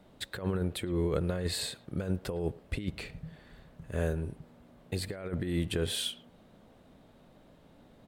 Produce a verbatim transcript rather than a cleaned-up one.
He's coming into a nice mental peak, and he's got to be just